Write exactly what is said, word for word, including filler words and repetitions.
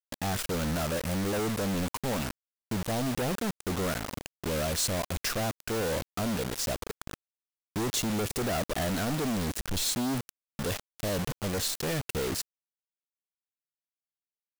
after another and laid them in a corner. He then dug up the ground, where I saw a trap door under the sepulchre, which he lifted up, and underneath perceived the head of a staircase